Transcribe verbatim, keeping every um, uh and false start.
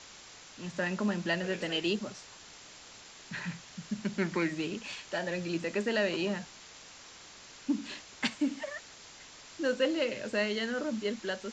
Estaban como en planes de tener hijos. Pues sí, tan tranquilita que se la veía. No se le, o sea, ella no rompía el plato